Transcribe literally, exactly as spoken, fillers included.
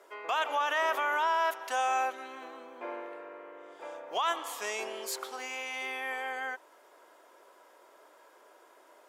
But whatever I've done, one thing's clear.